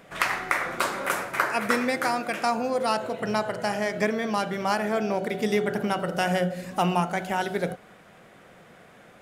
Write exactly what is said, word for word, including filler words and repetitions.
अब दिन में काम करता हूँ और रात को पढ़ना पड़ता है। घर में माँ बीमार है और नौकरी के लिए भटकना पड़ता है। अब माँ का ख्याल भी रख